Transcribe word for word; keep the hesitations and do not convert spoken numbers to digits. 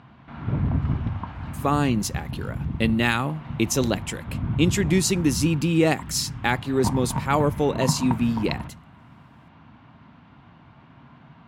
Finds Acura, and now it's electric. Introducing the Z D X, Acura's most powerful S U V yet.